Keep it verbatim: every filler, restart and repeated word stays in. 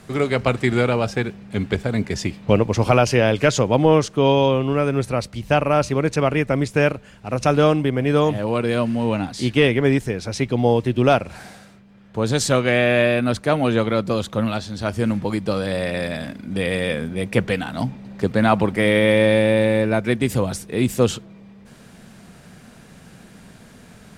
Yo creo que a partir de ahora va a ser empezar en que sí. Bueno, pues ojalá sea el caso. Vamos con una de nuestras pizarras. Ibon Etxebarrieta, mister Arratsaldeon, bienvenido. Eh, Guardión, muy buenas. ¿Y qué? ¿Qué me dices? Así como titular. Pues eso, que nos quedamos yo creo todos con la sensación un poquito de, de, de qué pena, ¿no? Qué pena porque el Atleti hizo... hizo